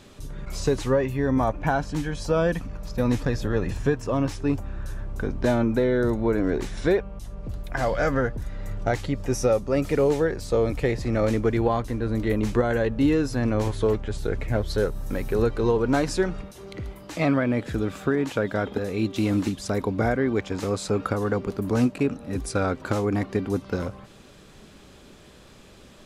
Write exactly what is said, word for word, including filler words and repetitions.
Sits right here on my passenger side. It's the only place it really fits, honestly, because down there wouldn't really fit. However, I keep this uh, blanket over it, so in case, you know, anybody walking doesn't get any bright ideas, and also just uh, helps it make it look a little bit nicer. And right next to the fridge, I got the A G M Deep Cycle battery, which is also covered up with the blanket. It's uh, connected with the